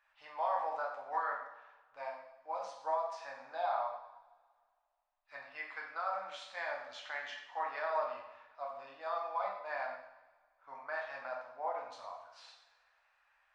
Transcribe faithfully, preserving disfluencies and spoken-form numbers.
He marveled at the word that was brought to him now, and he could not understand the strange cordiality of the young white man who met him at the warden's office.